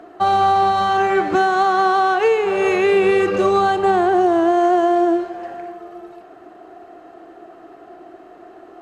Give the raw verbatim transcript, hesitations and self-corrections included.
بعيد وانا